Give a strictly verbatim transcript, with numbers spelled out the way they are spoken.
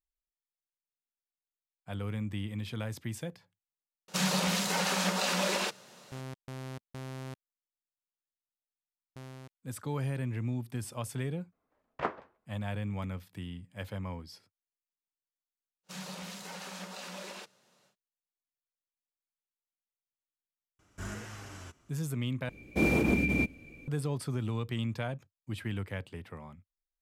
I'll load in the initialize preset. Let's go ahead and remove this oscillator and add in one of the F M Os. This is the main panel. There's also the lower pane tab, which we'll look at later on.